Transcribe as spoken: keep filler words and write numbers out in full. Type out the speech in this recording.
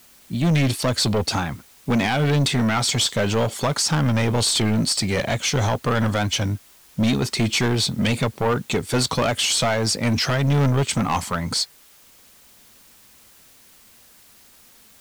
You need flexible time. When added into your master schedule, FlexTime enables students to get extra help or intervention, meet with teachers, make up work, get physical exercise, and try new enrichment offerings.